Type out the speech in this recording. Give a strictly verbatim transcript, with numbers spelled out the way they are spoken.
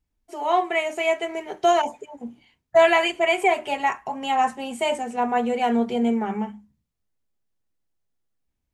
Su hombre, o sea, ya terminó, todas tienen. Pero la diferencia es que la, o mira, las princesas, la mayoría no tienen mamá.